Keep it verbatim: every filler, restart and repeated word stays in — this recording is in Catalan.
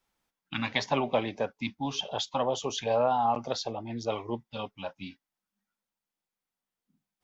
En aquesta localitat tipus es troba associada a altres elements del grup del platí.